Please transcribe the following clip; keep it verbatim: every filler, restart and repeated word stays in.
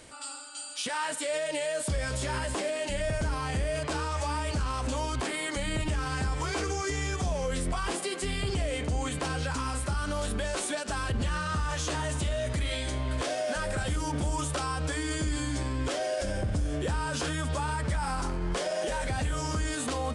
Счастье не свет, счастье не рай, это война внутри меня. Я вырву его из пасти теней, пусть даже останусь без света дня. Счастье крик на краю пустоты. Я жив пока, я горю изнутри.